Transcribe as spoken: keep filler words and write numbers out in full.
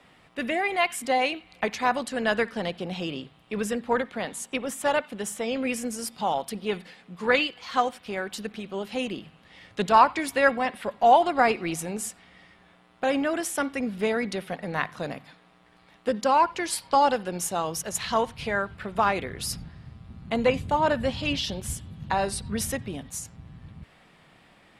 The very next day, I traveled to another clinic in Haiti. It was in Port-au-Prince. It was set up for the same reasons as Paul, to give great health care to the people of Haiti. The doctors there went for all the right reasons, but I noticed something very different in that clinic. The doctors thought of themselves as health care providers, and they thought of the Haitians as recipients.